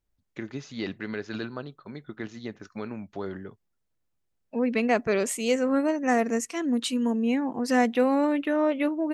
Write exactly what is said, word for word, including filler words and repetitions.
Creo que sí, el primero es el del manicomio, creo que el siguiente es como en un pueblo. Uy, venga, pero sí, esos juegos la verdad es que dan muchísimo miedo. O sea, yo, yo, yo jugué